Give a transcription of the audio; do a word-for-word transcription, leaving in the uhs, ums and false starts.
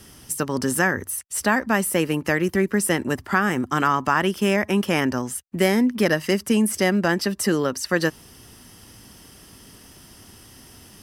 Desserts. Start by saving thirty-three percent with Prime on all body care and candles. Then get a fifteen stem bunch of tulips for just